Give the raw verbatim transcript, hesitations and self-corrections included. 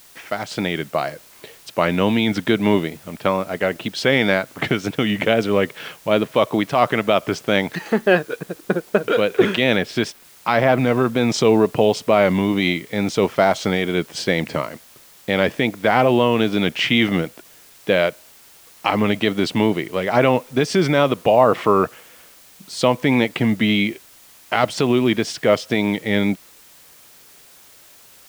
fascinated by it. It's by no means a good movie. I'm telling, I got to keep saying that because I know you guys are like, why the fuck are we talking about this thing? But again, it's just, I have never been so repulsed by a movie and so fascinated at the same time. And I think that alone is an achievement that I'm going to give this movie. Like, I don't, this is now the bar for something that can be absolutely disgusting and